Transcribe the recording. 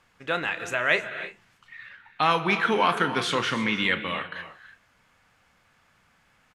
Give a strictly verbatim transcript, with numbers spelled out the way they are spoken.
We've done that, is that right? Uh, we co-authored the social media book.